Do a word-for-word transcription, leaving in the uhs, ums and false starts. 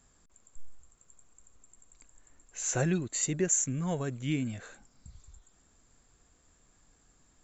салют себе снова денег